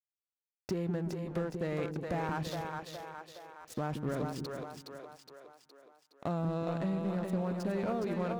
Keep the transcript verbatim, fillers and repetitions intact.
Damon birthday bash slash roast. Uh, anything else I want to tell you? Oh, you want to